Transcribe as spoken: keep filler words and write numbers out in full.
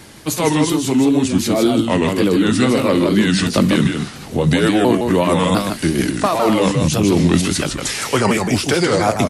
Hasta hacer un saludo muy especial a la teleaudiencia de Radio Audiencia también. Juan Diego, Joana, eh, Paula, un saludo muy especial. Oiga, usted de verdad,